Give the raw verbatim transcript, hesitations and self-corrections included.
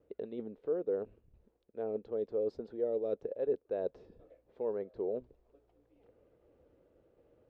And even further, now in twenty twelve, since we are allowed to edit that forming tool,